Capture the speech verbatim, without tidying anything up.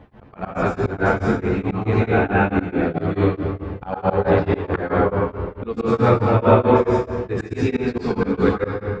para asegurarse de que no quede a nadie de apoyo ahora y en el los trasladadores deciden sobre el